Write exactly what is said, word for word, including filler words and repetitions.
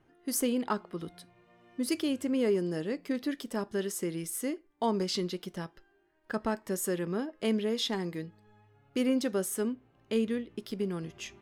Hüseyin Akbulut. Müzik Eğitimi Yayınları Kültür Kitapları Serisi on beşinci kitap. Kapak tasarımı Emre Şengün. Birinci basım Eylül iki bin on üç.